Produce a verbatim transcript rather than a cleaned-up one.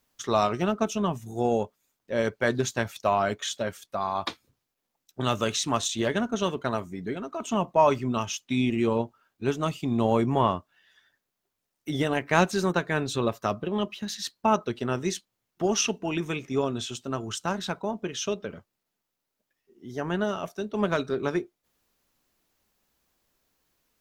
για να κάτσω να βγω ε, πέντε στα επτά, έξι στα επτά, να δω έχει σημασία, για να κάτσω να δω κανένα βίντεο, για να κάτσω να πάω γυμναστήριο, λες να έχει νόημα. Για να κάτσεις να τα κάνεις όλα αυτά, πρέπει να πιάσεις πάτο και να δεις πόσο πολύ βελτιώνεσαι, ώστε να γουστάρεις ακόμα περισσότερα. Για μένα αυτό είναι το μεγαλύτερο. Δηλαδή,